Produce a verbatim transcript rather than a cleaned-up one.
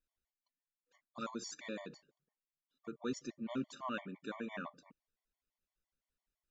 I was scared, but wasted no time in going out.